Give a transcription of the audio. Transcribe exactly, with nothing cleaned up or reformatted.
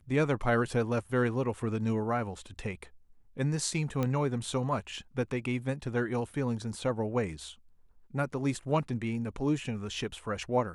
The other pirates had left very little for the new arrivals to take, and this seemed to annoy them so much that they gave vent to their ill feelings in several ways, not the least wanton being the pollution of the ship's fresh water.